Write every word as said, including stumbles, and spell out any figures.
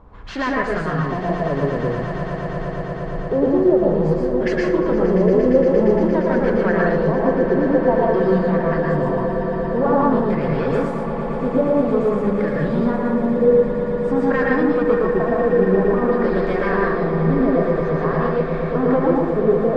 是la persona o soprattutto quando tutta contemporaneità uomini três seguendo o caminho são fragmentos de cultura literária e necessária